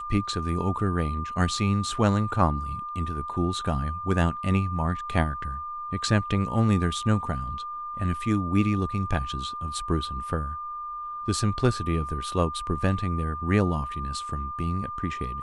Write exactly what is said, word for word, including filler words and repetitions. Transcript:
peaks of the Oquirrh Range are seen swelling calmly into the cool sky without any marked character, excepting only their snow crowns and a few weedy-looking patches of spruce and fir, the simplicity of their slopes preventing their real loftiness from being appreciated.